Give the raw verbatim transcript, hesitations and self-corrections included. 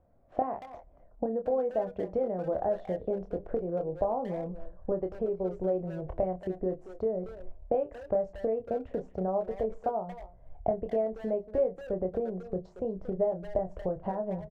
Fact, when the boys after dinner were ushered into the pretty little ballroom, where the tables laden with fancy goods stood, they expressed great interest in all that they saw, and began to make bids for the things which seemed to them best worth having.